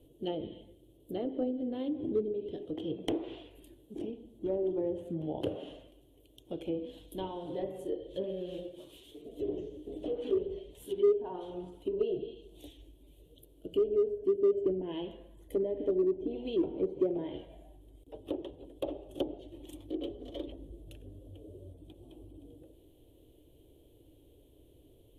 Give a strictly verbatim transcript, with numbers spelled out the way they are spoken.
nine. nine point nine millimeter. Okay. Okay. Very, very small. Okay. Now let's uh, sleep on T V. Okay. Use this H D M I. Connect with T V H D M I.